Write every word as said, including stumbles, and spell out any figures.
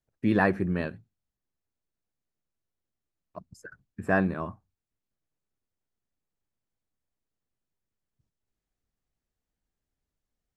في لعيب في دماغي. آه، اسألني اه.